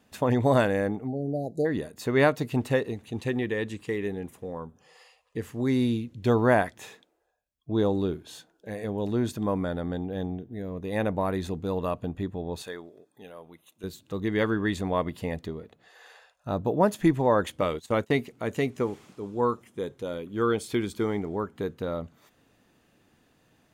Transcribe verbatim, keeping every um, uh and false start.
twenty-one, and we're not there yet. So we have to cont- continue to educate and inform. If we direct, we'll lose. And we'll lose the momentum, and, and you know the antibodies will build up, and people will say, you know, we, this, they'll give you every reason why we can't do it. Uh, but once people are exposed, so I think I think the the work that uh, your institute is doing, the work that uh,